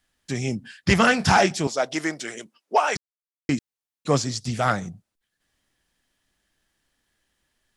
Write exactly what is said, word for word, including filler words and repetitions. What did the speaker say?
to him. Divine titles are given to him. Why? Because he's divine.